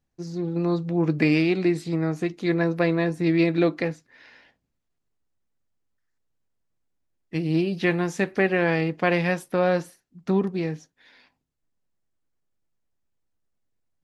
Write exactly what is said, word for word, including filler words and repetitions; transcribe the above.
unos burdeles y no sé qué, unas vainas así bien locas. Y yo no sé, pero hay parejas todas turbias.